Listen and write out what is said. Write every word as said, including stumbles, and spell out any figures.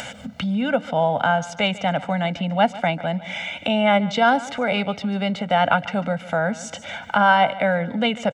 beautiful uh, space down at four nineteen West Franklin, and just were able to move into that October first, uh, or late September.